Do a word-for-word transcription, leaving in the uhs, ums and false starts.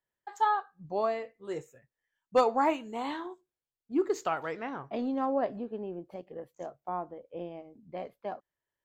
laptop, boy, listen. But right now, you can start right now. And you know what? You can even take it a step farther, and that step